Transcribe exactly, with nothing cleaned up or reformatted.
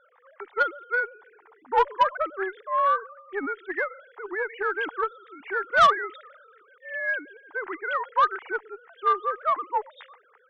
In this together, we have shared interests and shared values, and that we can have a partnership that serves our common goals.